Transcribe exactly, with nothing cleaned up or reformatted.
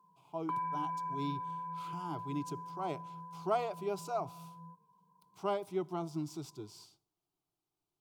hope that we have. We need to pray it. Pray it for yourself. Pray it for your brothers and sisters.